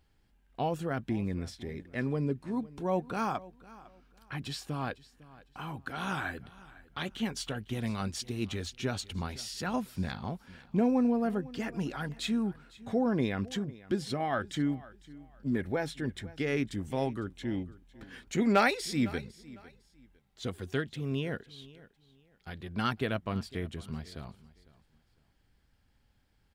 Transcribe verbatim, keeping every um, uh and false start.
all throughout being in the state. And when the group broke up, I just thought, oh God, I can't start getting on stage as just myself now. No one will ever get me. I'm too corny. I'm too bizarre, too Midwestern, too gay, too vulgar, too, too nice even. So for thirteen years, I did not get up on stage as myself.